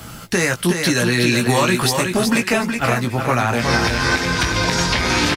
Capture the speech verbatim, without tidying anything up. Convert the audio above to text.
A tutti dalle Liguori, questa è Pubblica Radio Popolare.